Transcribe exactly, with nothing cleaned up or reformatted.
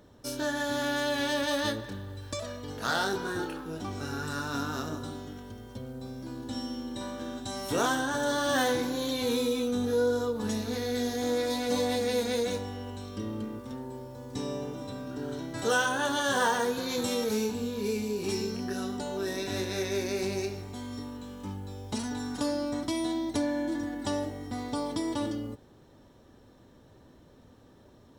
Sad diamond without flying away, flying away.